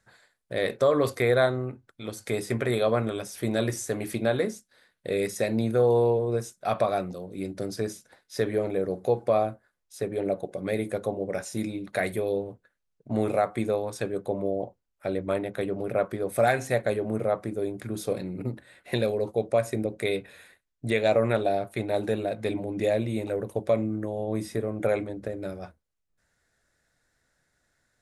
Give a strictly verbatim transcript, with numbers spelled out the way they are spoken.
Eh, todos los que eran, los que siempre llegaban a las finales y semifinales, eh, se han ido des- apagando. Y entonces se vio en la Eurocopa, se vio en la Copa América como Brasil cayó muy rápido, se vio como Alemania cayó muy rápido, Francia cayó muy rápido incluso en, en la Eurocopa, siendo que llegaron a la final de la- del Mundial y en la Eurocopa no hicieron realmente nada.